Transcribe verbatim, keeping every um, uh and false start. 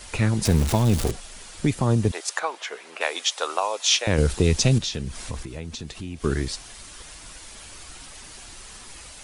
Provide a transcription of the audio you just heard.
accounts in the Bible, we find that its culture engaged a large share of the attention of the ancient Hebrews.